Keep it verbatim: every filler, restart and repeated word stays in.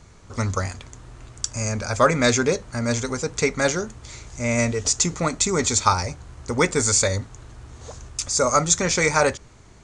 Workman brand. And I've already measured it. I measured it with a tape measure, and it's two point two inches high. The width is the same. So I'm just going to show you how to